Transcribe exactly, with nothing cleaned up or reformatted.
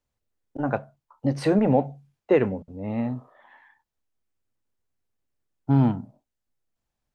なんか、ね、強み持ってるもんね。うん。